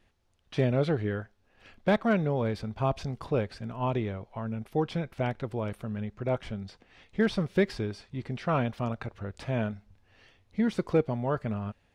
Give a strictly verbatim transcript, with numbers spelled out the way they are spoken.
Jan Ozer here. Background noise and pops and clicks in audio are an unfortunate fact of life for many productions. Here are some fixes you can try in Final Cut Pro ten. Here's the clip I'm working on.